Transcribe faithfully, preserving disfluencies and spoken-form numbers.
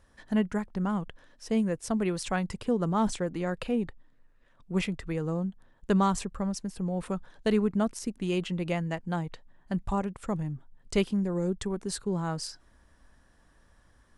and had dragged him out, saying that somebody was trying to kill the master at the arcade. Wishing to be alone, the master promised Mister Morpher that he would not seek the agent again that night, and parted from him, taking the road toward the schoolhouse.